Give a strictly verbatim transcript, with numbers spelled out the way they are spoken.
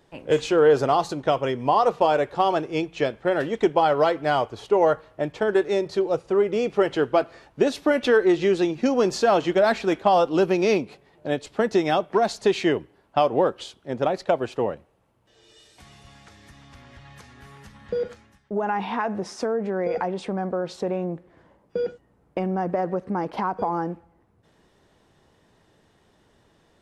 It sure is. An Austin company modified a common inkjet printer you could buy right now at the store and turned it into a three D printer. But this printer is using human cells. You could actually call it living ink, and it's printing out breast tissue. How it works in tonight's cover story. When I had the surgery, I just remember sitting in my bed with my cap on.